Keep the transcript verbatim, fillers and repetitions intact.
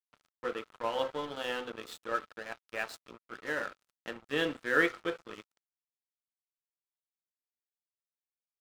where they crawl up on land and they start gasping for air. And then very quickly,